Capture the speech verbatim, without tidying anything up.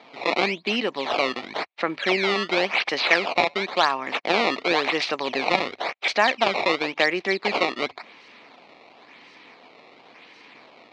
Unbeatable savings, from premium gifts to show-stopping flowers and irresistible desserts. Start by saving thirty-three percent with